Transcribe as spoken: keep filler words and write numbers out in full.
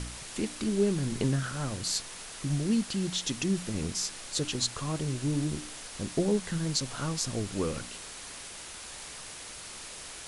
fifty women in a house whom we teach to do things such as carding wool and all kinds of household work.